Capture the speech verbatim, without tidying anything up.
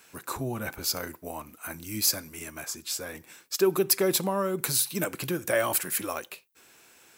record episode one and you sent me a message saying, still good to go tomorrow? Because, you know, we can do it the day after if you like.